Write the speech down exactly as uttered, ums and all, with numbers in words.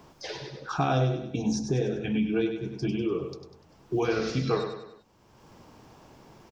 Hay instead emigrated to Europe, where he performed